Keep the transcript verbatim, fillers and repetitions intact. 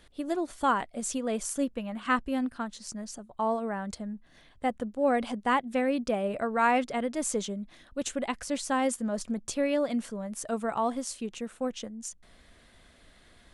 He little thought, as he lay sleeping in happy unconsciousness of all around him, that the board had that very day arrived at a decision which would exercise the most material influence over all his future fortunes.